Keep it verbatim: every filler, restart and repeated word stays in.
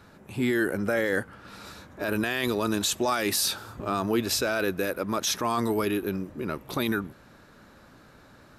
here and there at an angle and then splice, um, we decided that a much stronger way to, and you know, cleaner